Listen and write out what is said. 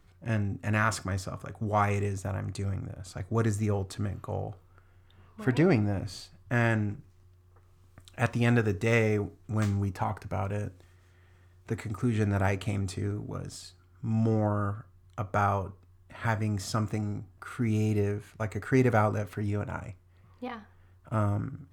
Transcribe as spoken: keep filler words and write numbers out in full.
and, and ask myself like why it is that I'm doing this. Like what is the ultimate goal right. for doing this? And at the end of the day, when we talked about it, the conclusion that I came to was more about having something creative, like a creative outlet for you and I. Yeah. Um,